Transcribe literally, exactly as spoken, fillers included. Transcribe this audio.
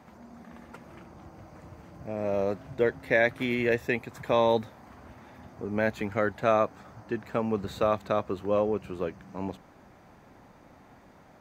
Uh, dark khaki, I think it's called, with matching hard top. Did come with the soft top as well, which was like almost